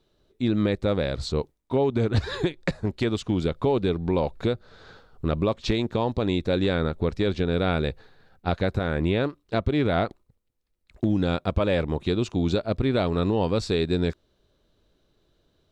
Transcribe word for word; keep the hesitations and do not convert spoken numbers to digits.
il metaverso. Coder, chiedo scusa, Coderblock, una blockchain company italiana, quartier generale a Catania, aprirà una, a Palermo, chiedo scusa, aprirà una nuova sede nel